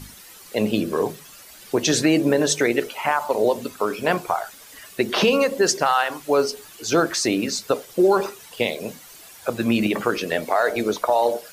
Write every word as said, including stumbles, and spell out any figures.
in Hebrew, which is the administrative capital of the Persian Empire. The king at this time was Xerxes, the fourth king of the Medo-Persian Empire. He was called